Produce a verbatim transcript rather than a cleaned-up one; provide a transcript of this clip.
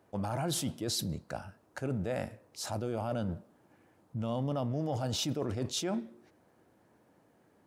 말할 수 있겠습니까? 그런데 사도 요한은 너무나 무모한 시도를 했지요.